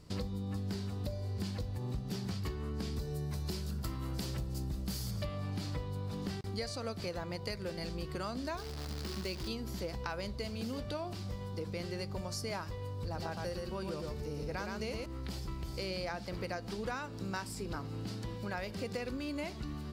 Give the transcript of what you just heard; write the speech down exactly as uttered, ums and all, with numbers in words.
Ya solo queda meterlo en el microondas de quince a veinte minutos, depende de cómo sea la, la parte, parte del bollo de grande, eh, a temperatura máxima. Una vez que termine,